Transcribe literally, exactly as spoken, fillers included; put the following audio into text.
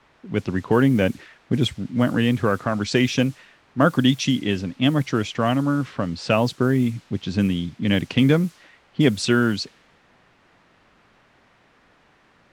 with the recording that we just went right into our conversation. Mark Radici is an amateur astronomer from Salisbury, which is in the United Kingdom. He observes